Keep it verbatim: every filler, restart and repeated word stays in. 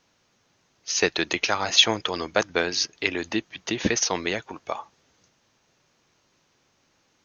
Cette déclaration tourne au bad buzz et le député fait son mea culpa.